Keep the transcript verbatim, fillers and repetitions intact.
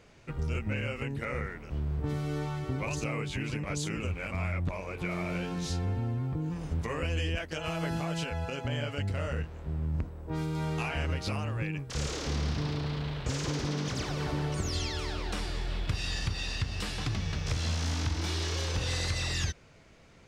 That may have occurred whilst I was using my pseudonym. I apologize for any economic hardship that may have occurred. I am exonerated.